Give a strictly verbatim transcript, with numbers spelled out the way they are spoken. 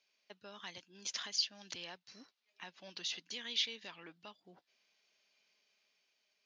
D'abord à l'administration des habous avant de se diriger vers le barreau.